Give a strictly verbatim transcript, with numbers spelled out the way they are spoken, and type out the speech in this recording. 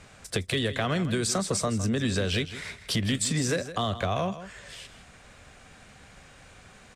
c'est qu'il y a quand même deux cent soixante-dix mille usagers qui l'utilisaient encore.